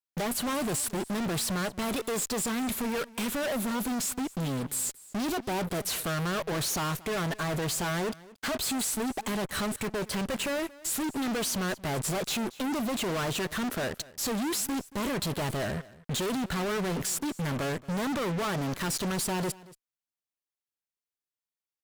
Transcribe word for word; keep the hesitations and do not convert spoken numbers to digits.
That's why the Sleep Number Smart Bed is designed for your ever-evolving sleep needs. Need a bed that's firmer or softer on either side? Helps you sleep at a comfortable temperature? Sleep Number Smart Beds let you individualize your comfort, so you sleep better together. J D Power ranks Sleep Number number one in customer satisfaction.